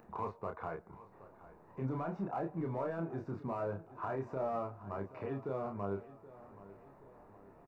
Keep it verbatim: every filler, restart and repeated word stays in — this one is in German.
Kostbarkeiten. In so manchen alten Gemäuern ist es mal heißer, mal kälter, mal